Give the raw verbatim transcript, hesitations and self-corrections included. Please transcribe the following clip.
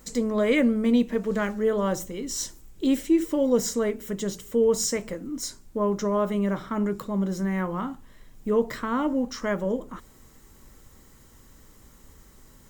Interestingly, and many people don't realise this, if you fall asleep for just four seconds while driving at one hundred kilometres an hour, your car will travel